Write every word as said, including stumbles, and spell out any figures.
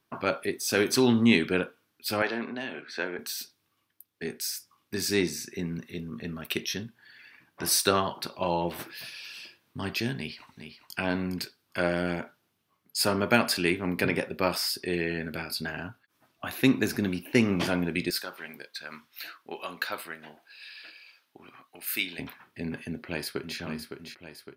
but it's so it's all new. But so I don't know. So it's it's this is in in in my kitchen, the start of my journey, and uh, so I'm about to leave. I'm going to get the bus in about an hour. I think there's going to be things I'm going to be discovering that, um, or uncovering, or, or or feeling in in the place which I which place which.